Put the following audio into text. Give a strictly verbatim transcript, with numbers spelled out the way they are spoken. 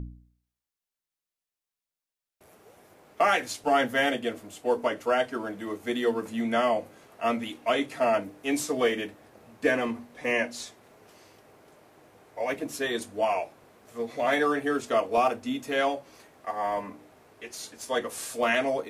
Hi, this is Brian Vanagan from Sport Bike Tracker. We're going to do a video review now on the Icon insulated denim pants. All I can say is wow. The liner in here has got a lot of detail. Um, it's, it's like a flannel.